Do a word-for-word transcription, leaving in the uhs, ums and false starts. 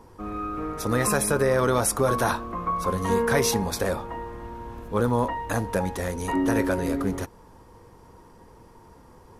その優しさで俺は救われた。それに改心もしたよ。俺もあんたみたいに誰かの役に立つ